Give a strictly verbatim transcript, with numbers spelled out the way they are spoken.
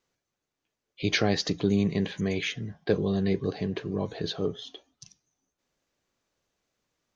He tries to glean information that will enable him to rob his host.